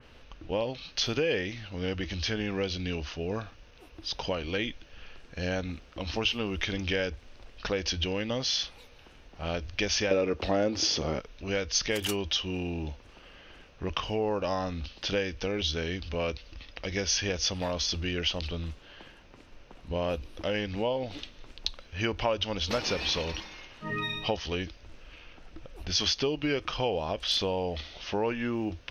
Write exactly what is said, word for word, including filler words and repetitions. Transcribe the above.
Well, today we're going to be continuing Resident Evil four. It's quite late, and unfortunately we couldn't get Clay to join us. I uh, guess he had other plans. Uh, we had scheduled to record on today, Thursday, but I guess he had somewhere else to be or something. But, I mean, well, he'll probably join us next episode, hopefully. This will still be a co-op, so for all you